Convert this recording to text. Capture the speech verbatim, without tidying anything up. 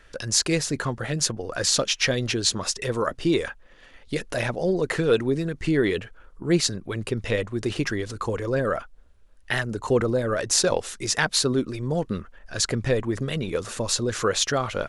and scarcely comprehensible as such changes must ever appear, yet they have all occurred within a period recent when compared with the history of the Cordillera, and the Cordillera itself is absolutely modern as compared with many of the fossiliferous strata